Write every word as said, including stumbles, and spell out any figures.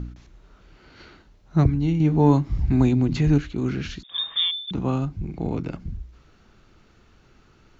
А мне его, моему дедушке, уже шестьдесят два года.